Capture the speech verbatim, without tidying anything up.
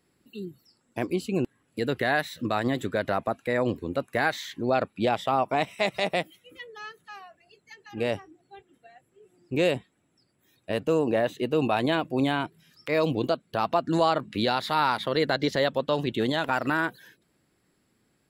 M I sih. Itu guys, mbahnya juga dapat keong buntet guys, luar biasa. Oke. Nggih. Nggih. Itu guys, itu mbahnya punya keong buntet dapat luar biasa. Sorry tadi saya potong videonya karena